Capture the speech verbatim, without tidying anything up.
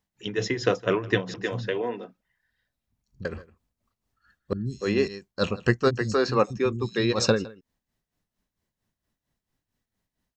indeciso hasta el último, último segundo. Claro. Oye, al respecto, respecto de ese partido, ¿tú creías que iba a pasar el